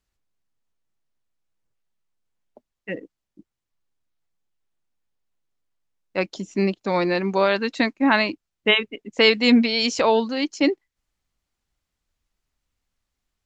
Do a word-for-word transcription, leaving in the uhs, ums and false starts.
E, Ya kesinlikle oynarım bu arada, çünkü hani sevdi- sevdiğim bir iş olduğu için